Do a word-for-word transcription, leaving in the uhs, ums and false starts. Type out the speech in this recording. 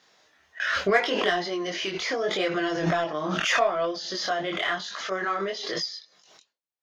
Recognizing the futility of another battle, Charles decided to ask for an armistice.